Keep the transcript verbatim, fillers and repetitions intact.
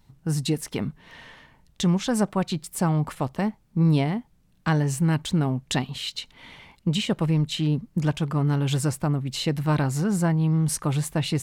z dzieckiem. Czy muszę zapłacić całą kwotę? Nie, ale znaczną część. Dziś opowiem Ci, dlaczego należy zastanowić się dwa razy, zanim skorzysta się z